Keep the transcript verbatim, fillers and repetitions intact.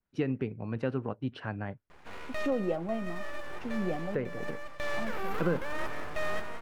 煎饼，我们叫做 roti canai。就盐味吗？就是盐的味。对对对。Okay. 啊，不是，